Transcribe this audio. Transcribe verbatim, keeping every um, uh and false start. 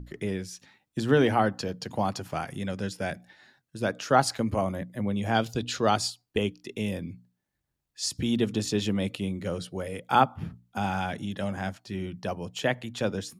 is is really hard to to quantify. You know, there's that there's that trust component, and when you have the trust baked in, speed of decision making goes way up. Uh, you don't have to double check each other's